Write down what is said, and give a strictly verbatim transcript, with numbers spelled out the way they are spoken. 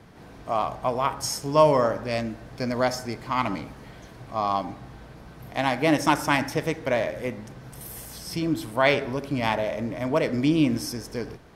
uh, a lot slower than, than the rest of the economy. Um, and again, it's not scientific, but it seems right looking at it. And, and what it means is that